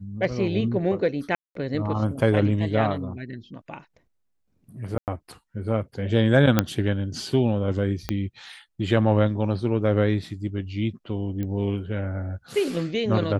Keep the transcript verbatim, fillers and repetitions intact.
Beh sì, lì comunque l'Italia, per esempio, se non fai l'italiano non vai da nessuna parte. Esatto, esatto. Cioè, in Italia non ci viene nessuno dai paesi, diciamo, vengono solo dai paesi tipo Egitto, tipo, cioè, sì, non vengono